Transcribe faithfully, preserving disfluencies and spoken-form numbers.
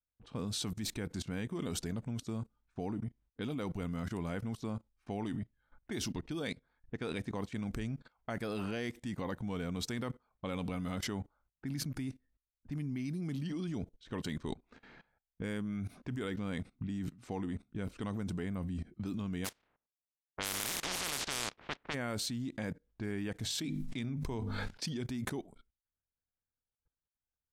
Så vi skal desværre ikke ud og lave stand-up nogen steder, foreløbig. Eller lave Brian Mørk Show live nogen steder, foreløbig. Det er jeg super ked af. Jeg gad rigtig godt at tjene nogle penge, og jeg gad rigtig godt at komme ud og lave noget stand-up og lave noget Brian Mørk Show. Det er ligesom det. Det er min mening med livet jo, skal du tænke på. Øhm, det bliver der ikke noget af, lige foreløbig. Jeg skal nok vende tilbage, når vi ved noget mere. Jeg vil sige, at øh, jeg kan se inde på tier punktum d k,